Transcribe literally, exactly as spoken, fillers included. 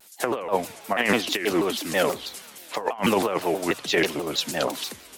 Hello, my name is J. Lewis Mills, for On the Level with J. Lewis Mills.